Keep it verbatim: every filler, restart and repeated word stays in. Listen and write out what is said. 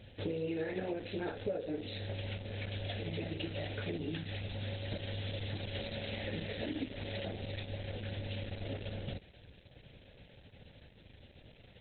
clean. I know it's not pleasant. I gotta get that clean.